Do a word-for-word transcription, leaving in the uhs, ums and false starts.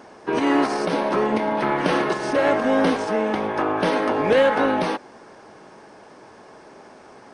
Used to be seventeen, never